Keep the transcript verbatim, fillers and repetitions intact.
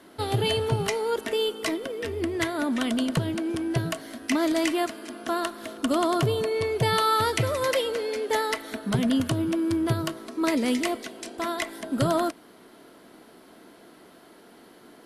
மறைமூர்த்தி கண்ணா மணிவண்ணா மலையப்பா கோவிந்தா கோவிந்தா மணிவண்ணா மலையப்பா கோ